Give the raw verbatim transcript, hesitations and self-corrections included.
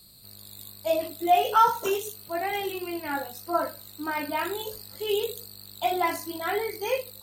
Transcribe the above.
En playoffs fueron eliminados por Miami Heat en las finales de